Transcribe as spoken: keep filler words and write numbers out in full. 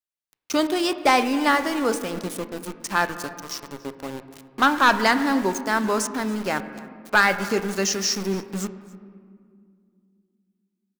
چون تو یه دلیل نداری واسه اینکه صبح زودتر روزت رو شروع بکنی. من قبلا هم گفتم، باز هم میگم، فردی که روزش رو شروع زود